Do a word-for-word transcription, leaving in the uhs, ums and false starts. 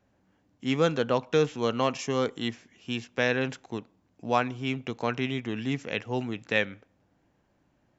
even the doctors were not sure if his parents could want him to continue to live at home with them